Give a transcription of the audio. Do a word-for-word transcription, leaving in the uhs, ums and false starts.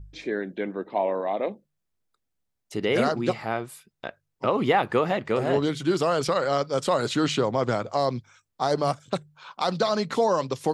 here in Denver, Colorado. Today we have. Uh, oh yeah, go ahead. Go ahead. We'll introduce. All right, sorry. Uh, that's sorry. It's your show. My bad. Um, I'm uh, I'm Donnie Corum, the